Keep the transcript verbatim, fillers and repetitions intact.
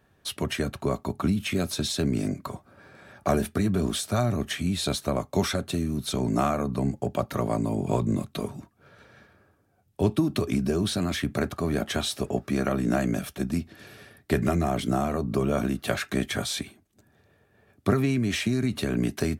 Spočiatku ako klíčiace semienko, ale v priebehu stáročí sa stala košatejúcou národom opatrovanou hodnotou. O túto ideu sa naši predkovia často opierali najmä vtedy, keď na náš národ doľahli ťažké časy. Prvými šíriteľmi tejto